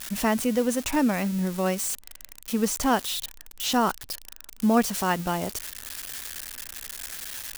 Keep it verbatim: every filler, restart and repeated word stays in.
and fancied there was a tremor in her voice. He was touched, shocked, mortified by it.